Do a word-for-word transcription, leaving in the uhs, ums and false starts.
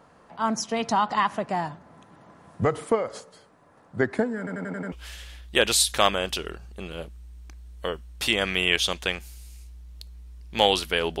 On Straight Talk Africa. But first, the Kenyan... Yeah, just comment or in the or P M me or something. I'm always available.